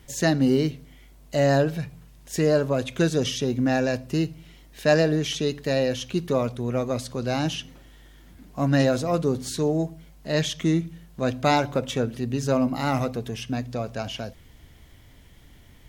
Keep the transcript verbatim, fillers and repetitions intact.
személy, elv, cél vagy közösség melletti felelősségteljes, kitartó ragaszkodás, amely az adott szó, eskü vagy párkapcsolati bizalom álhatatos megtartását